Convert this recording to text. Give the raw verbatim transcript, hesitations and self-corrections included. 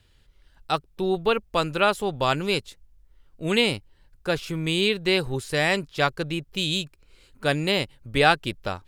अक्तूबर पंदरां सौ बानुएं च, उ'नें कश्मीर दे हुसैन चक दी धीऽ कन्नै ब्याह् कीता।